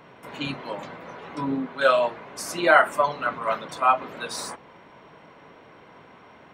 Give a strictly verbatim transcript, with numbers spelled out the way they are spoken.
people who will see our phone number on the top of this